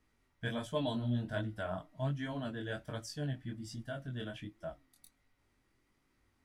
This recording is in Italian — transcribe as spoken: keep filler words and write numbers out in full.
Per la sua monumentalità, oggi è una delle attrazioni più visitate della città.